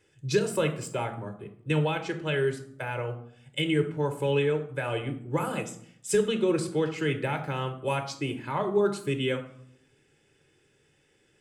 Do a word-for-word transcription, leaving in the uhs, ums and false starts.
just like the stock market. Now watch your players battle and your portfolio value rise. Simply go to sports trade dot com, watch the How It Works video,